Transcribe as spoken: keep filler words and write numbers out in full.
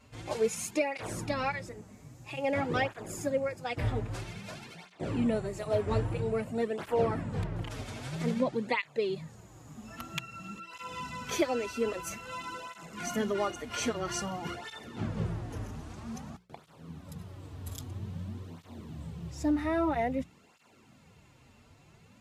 always staring at stars and hanging our life on silly words like hope. You know there's only one thing worth living for. And what would that be? Killing the humans. Because they're the ones that kill us all. Somehow I understand.